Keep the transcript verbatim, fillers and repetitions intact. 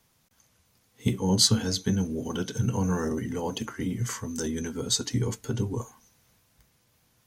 He also has been awarded an honorary law degree from the University of Padua.